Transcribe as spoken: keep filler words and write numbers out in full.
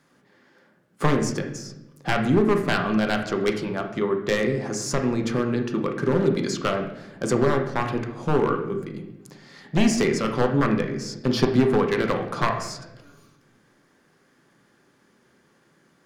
For instance, have you ever found that after waking up, your day has suddenly turned into what could only be described as a well-plotted horror movie? These days are called Mondays and should be avoided at all costs.